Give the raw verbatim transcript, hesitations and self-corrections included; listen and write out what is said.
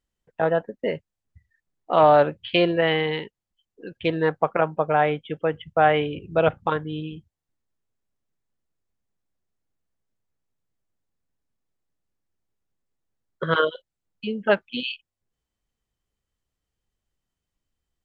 इकट्ठा हो जाते थे और खेल रहे हैं, खेल रहे हैं पकड़म पकड़ाई, छुपन छुपाई, बर्फ पानी। हाँ, इन सब की।